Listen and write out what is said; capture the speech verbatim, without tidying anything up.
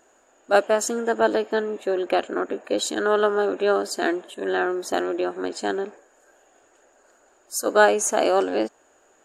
By pressing the bell icon, you will get notification all of my videos and you will never miss any video of my channel. So guys, I always